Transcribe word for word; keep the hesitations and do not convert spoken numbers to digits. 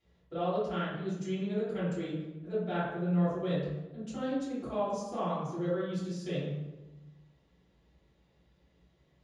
But all the time he was dreaming of the country at the back of the North Wind, and trying to recall the songs the river used to sing.